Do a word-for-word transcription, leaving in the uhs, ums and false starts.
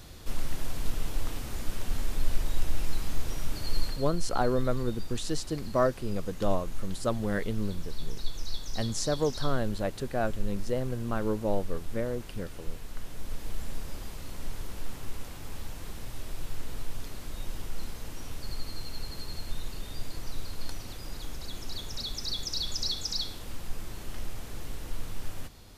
Once I remember the persistent barking of a dog from somewhere inland of me, and several times I took out and examined my revolver very carefully.